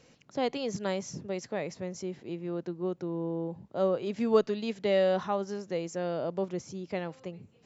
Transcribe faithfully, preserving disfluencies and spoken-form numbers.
So I think it's nice, but it's quite expensive if you were to go to uh if you were to live the houses that is uh above the sea kind of thing.